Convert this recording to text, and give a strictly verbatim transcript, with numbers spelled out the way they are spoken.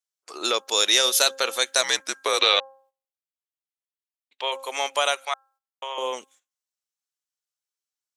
lo podría usar perfectamente para... como para cuando